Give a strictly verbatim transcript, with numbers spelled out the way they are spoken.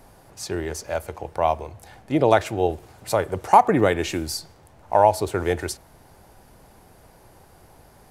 serious ethical problem. The intellectual, sorry, the property right issues are also sort of interesting.